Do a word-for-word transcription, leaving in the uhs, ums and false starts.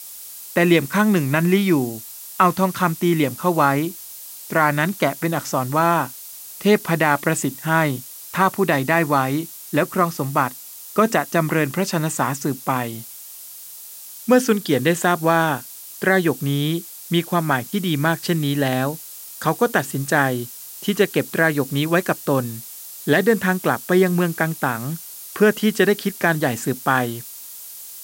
แต่เหลี่ยมข้างหนึ่งนั้นลี่อยู่เอาทองคำตีเหลี่ยมเข้าไว้ตรานั้นแกะเป็นอักษรว่าเทพดาประสิทธิ์ให้ถ้าผู้ใดได้ไว้แล้วครองสมบัติก็จะจำเริญพระชนสาสืบไปเมื่อซุนเกียนได้ทราบว่าตราหยกนี้มีความหมายที่ดีมากเช่นนี้แล้วเขาก็ตัดสินใจที่จะเก็บตราหยกนี้ไว้กับตนและเดินทางกลับไปยังเมืองกังตังเพื่อที่จะได้คิดการใหญ่สืบไป